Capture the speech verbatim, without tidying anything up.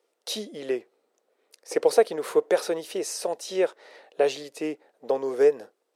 qui il est. C'est pour ça qu'il nous faut personnifier et sentir l'agilité dans nos veines,